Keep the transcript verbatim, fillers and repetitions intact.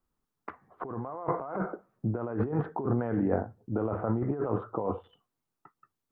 Formava part de la gens Cornèlia, de la família dels Cos.